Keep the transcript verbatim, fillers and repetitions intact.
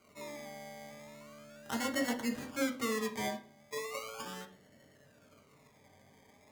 あなたが傷ついていると